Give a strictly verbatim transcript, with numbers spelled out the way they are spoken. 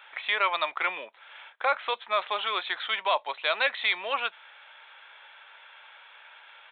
аннексированном Крыму. Как, собственно, сложилась их судьба после аннексии, может...